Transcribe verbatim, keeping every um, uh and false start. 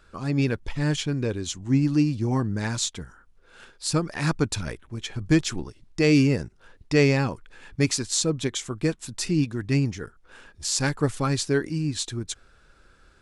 I mean a passion that is really your master. Some appetite which habitually, day in, day out, makes its subjects forget fatigue or danger, and sacrifice their ease to its